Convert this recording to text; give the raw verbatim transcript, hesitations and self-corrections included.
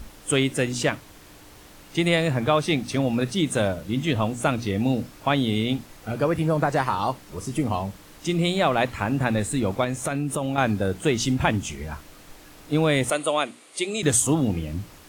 追真相。今天很高兴请我们的记者林俊宏上节目，欢迎。呃，各位听众大家好，我是俊宏。今天要来谈谈的是有关三中案的最新判决啊。因为三中案经历了十五年，